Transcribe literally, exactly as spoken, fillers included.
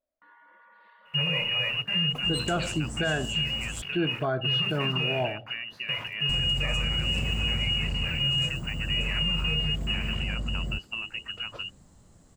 The dusty bench stood by the stone wall.